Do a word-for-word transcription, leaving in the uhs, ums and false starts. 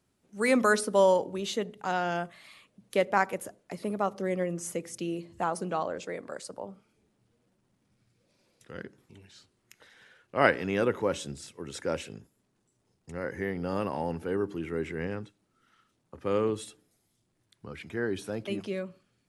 reimbursable. We should uh, get back, it's I think about three hundred sixty thousand dollars reimbursable. Great. Nice. All right, any other questions or discussion? All right, hearing none, all in favor, please raise your hand. Opposed? Motion carries. Thank you. Thank you.